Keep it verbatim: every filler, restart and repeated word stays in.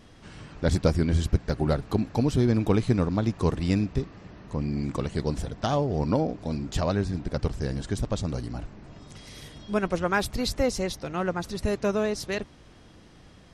La situación es espectacular. ¿Cómo, cómo se vive en un colegio normal y corriente, con colegio concertado o no, con chavales de catorce años? ¿Qué está pasando allí, Mar? Bueno, pues lo más triste es esto, ¿no? Lo más triste de todo es ver